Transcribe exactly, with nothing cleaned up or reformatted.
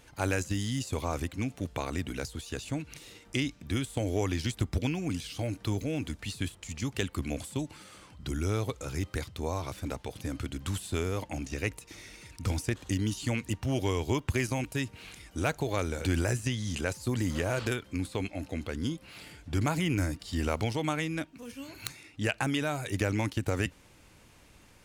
Al-Azei sera avec nous pour parler de l'association et de son rôle. Et juste pour nous, ils chanteront depuis ce studio quelques morceaux de leur répertoire afin d'apporter un peu de douceur en direct dans cette émission. Et pour représenter la chorale de l'Azei, la Soleillade, nous sommes en compagnie de Marine qui est là. Bonjour Marine. Bonjour. Il y a Amela également qui est avec